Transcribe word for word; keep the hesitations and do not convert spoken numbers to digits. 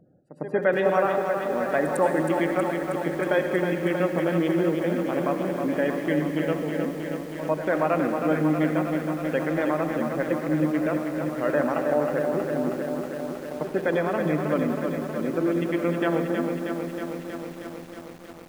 सबसे पहले हमारा टाइप्स ऑफ इंडिकेटर, कितने टाइप के इंडिकेटर हमें मेनली होते हैं हमारे पास में तीन टाइप के इंडिकेटर होते हैं। फर्स्ट है हमारा नेचुरल इंडिकेटर, सेकंड है हमारा सिंथेटिक इंडिकेटर, थर्ड है हमारा ऑल फैक्टर। सबसे पहले हमारा नेचुरल इंडिकेटर। नेचुरल इंडिकेटर क्या होते हैं?